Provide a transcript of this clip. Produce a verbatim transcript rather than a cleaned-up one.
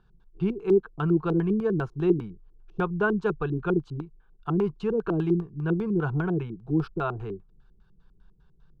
ही एक अनुकरणीय नसलेली, शब्दांच्या पलीकडची आणि चिरकालीन नवीन राहणारी गोष्ट आहे.